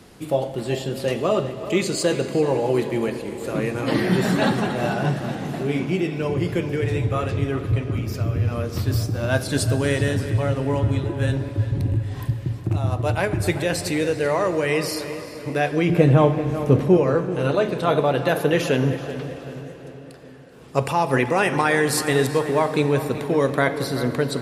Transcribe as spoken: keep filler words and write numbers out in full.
default position of saying, well, Jesus said the poor will always be with you. So, you know, just, uh, we, he didn't know, he couldn't do anything about it, neither can we. So, you know, it's just, uh, that's just the way it is. It's part of the world we live in. Uh, but I would suggest to you that there are ways that we can help the poor. And I'd like to talk about a definition of poverty. Bryant Myers, in his book, Walking with the Poor, Practices and Principles